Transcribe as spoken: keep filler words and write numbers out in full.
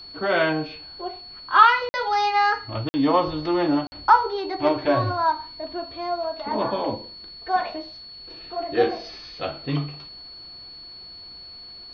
Crash. I'm the winner. I think yours is the winner. Oh yeah, the propeller. Okay. The propeller. The oh. Got it. Got it. Yes, I think.